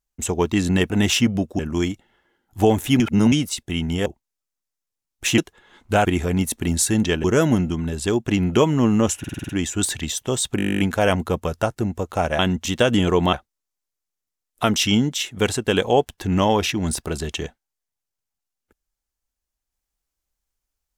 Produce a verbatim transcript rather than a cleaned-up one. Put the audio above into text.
socotiți nepline și bucurile lui, vom fi numiți prin el. Și, dar prihăniți prin sângele, urăm în Dumnezeu prin Domnul nostru Iisus Hristos, prin care am căpătat împăcarea. Am citat din Roma. Am cinci, versetele opt, nouă și unsprezece.